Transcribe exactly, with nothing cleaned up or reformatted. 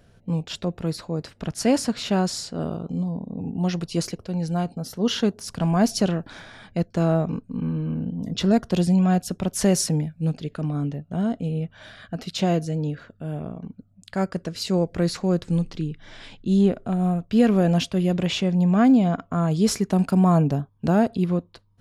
Ну, что происходит в процессах сейчас. Ну, может быть, если кто не знает, нас слушает, скрам-мастер — это человек, который занимается процессами внутри команды, да, и отвечает за них, как это все происходит внутри. И первое, на что я обращаю внимание, а есть ли там команда, да, и вот